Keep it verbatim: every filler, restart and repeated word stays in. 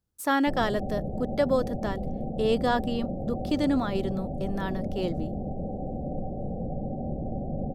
അവസാനകാലത്ത് കുറ്റബോധത്താൽ ഏകാകിയും ദുഃഖിതനുമായിരുന്നു എന്നാണ് കേൾവി